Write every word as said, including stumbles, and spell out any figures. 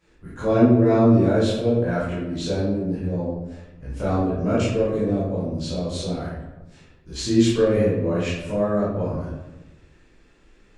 We climbed around the ice foot after descending the hill and found it much broken up on the south side. The sea spray had washed far up on it.